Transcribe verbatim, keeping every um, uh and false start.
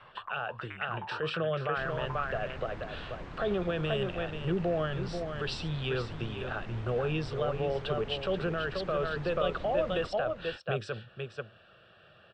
uh, the uh, nutritional environment, environment that like, that, like pregnant women, pregnant women and newborns, newborns receive, the uh, noise, noise level to which children are exposed. That like all, of, this like, all of this stuff makes a makes a